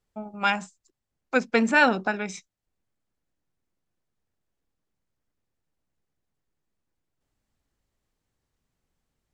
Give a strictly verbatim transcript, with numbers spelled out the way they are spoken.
más, pues pensado, tal vez.